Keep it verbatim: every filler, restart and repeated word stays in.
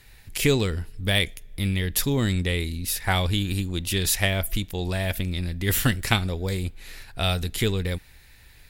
Killer back in their touring days, how he, he would just have people laughing in a different kind of way. Uh, the Killer that